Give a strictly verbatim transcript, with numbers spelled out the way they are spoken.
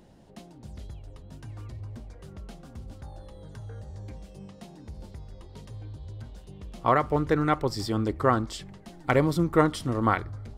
Ahora ponte en una posición de crunch. Haremos un crunch normal,